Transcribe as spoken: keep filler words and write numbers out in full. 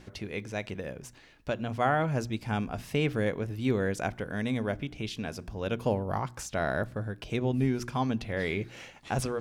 to executives, but Navarro has become a favorite with viewers after earning a reputation as a political rock star for her cable news commentary. As a